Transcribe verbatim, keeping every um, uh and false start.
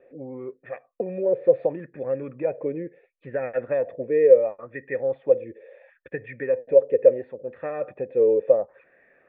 ou euh, enfin, au moins cinq cent mille pour un autre gars connu qu'ils arriveraient à trouver, euh, un vétéran, soit du peut-être du Bellator qui a terminé son contrat, peut-être, euh, enfin,